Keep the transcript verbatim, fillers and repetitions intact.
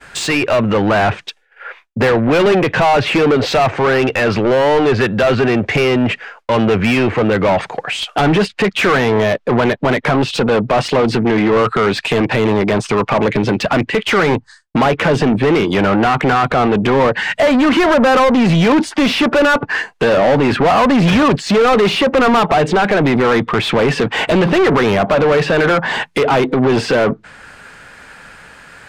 See of the left. They're willing to cause human suffering as long as it doesn't impinge on the view from their golf course. I'm just picturing it when it, when it comes to the busloads of New Yorkers campaigning against the Republicans. And t- I'm picturing my cousin Vinny, you know, knock, knock on the door. Hey, you hear about all these utes they're shipping up? The, all these, well, all these utes, you know, they're shipping them up. It's not going to be very persuasive. And the thing you're bringing up, by the way, Senator, I it was... Uh,